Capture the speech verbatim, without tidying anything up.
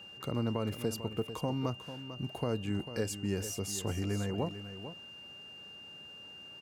kanone ni facebook dot com mkwaju S B S Swahili na iwapo